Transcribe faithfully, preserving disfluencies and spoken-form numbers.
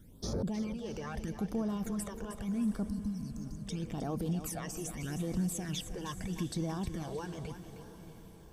Galeria de artă Cupola a fost aproape neîncăpătoare. Cei care au venit să asiste la vernisaj, de la critici de artă, oameni de